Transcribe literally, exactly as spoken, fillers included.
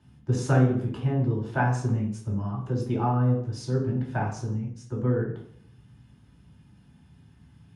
The sight of the candle fascinates the moth as the eye of the serpent fascinates the bird.